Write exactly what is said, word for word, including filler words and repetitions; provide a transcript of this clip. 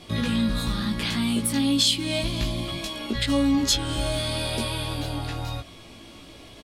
莲花开在雪中间。